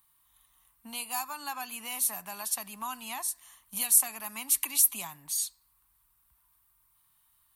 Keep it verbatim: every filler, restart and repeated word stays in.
Negaven la validesa de les cerimònies i els sagraments cristians.